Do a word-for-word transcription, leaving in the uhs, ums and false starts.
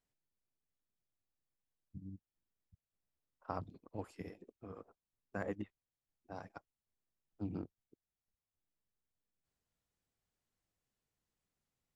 อืมครับโอเคเออได้ไอเดียได้ครับอืม